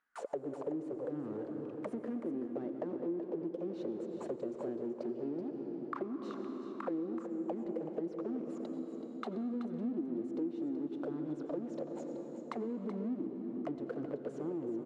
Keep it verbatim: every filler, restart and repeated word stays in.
of the space of God is accompanied by outward indications such as gladly to hear, preach, praise, and to confess Christ, to do one's duty in the station in which God has placed us, to read the meaning, and to comfort the sorrowing.